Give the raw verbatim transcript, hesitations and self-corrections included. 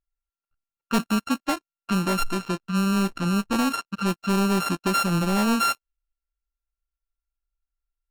Capacita en bosques de pino y coníferas, requiere de sitios sembrados,